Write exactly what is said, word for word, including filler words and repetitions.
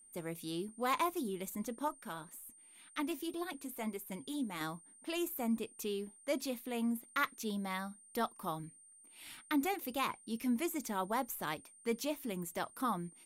the review wherever you listen to podcasts. And if you'd like to send us an email, please send it to the giflings at gmail dot com. And don't forget, you can visit our website, the giflings dot com,